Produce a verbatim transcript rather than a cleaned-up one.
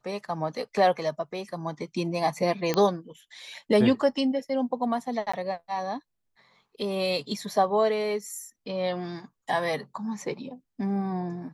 papel de camote, claro que la papel de camote tienden a ser redondos. La Sí. yuca tiende a ser un poco más alargada eh, y su sabor es, em, a ver, ¿cómo sería? Mm,